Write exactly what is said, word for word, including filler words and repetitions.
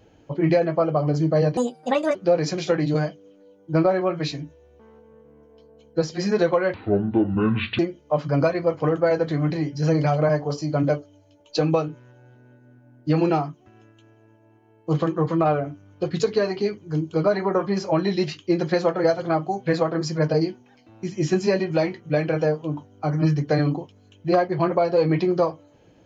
Of India, Nepal, Bangladesh में पाई जाती है। द रिसेंट स्टडी जो है Ganga river basin, the species recorded from the main stream of Ganga river followed by the tributary, जैसा कि घाघरा है, कोसी, गंडक, चंबल, यमुना, उफरनारायण। तो फीचर क्या है देखिए, Ganga river dolphin is only live in the fresh water, याद रखना आपको, फ्रेश वाटर में सिर्फ रहता है ये। इज एसेंशियली ब्लाइंड, ब्लाइंड रहता है, आंख में दिखता नहीं उनको। They have been hunted by the emitting the